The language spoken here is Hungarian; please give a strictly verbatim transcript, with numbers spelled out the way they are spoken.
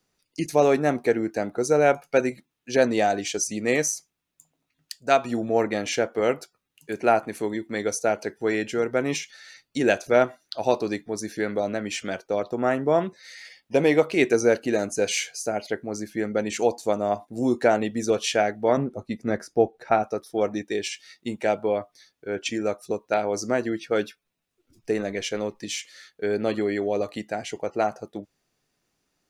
Itt valahogy nem kerültem közelebb, pedig zseniális a színész. W. Morgan Shepard, őt látni fogjuk még a Star Trek Voyager-ben is, illetve a hatodik mozifilmben, a Nem ismert tartományban, de még a kétezer-kilences Star Trek mozifilmben is ott van a vulkáni bizottságban, akiknek Spock hátat fordít, és inkább a csillagflottához megy, úgyhogy ténylegesen ott is nagyon jó alakításokat láthatunk.